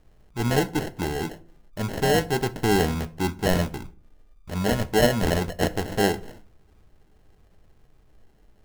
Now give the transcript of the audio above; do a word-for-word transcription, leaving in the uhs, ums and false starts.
Remove the skewers and serve with a tureen of good brandy, and then a brown egg at the sauce.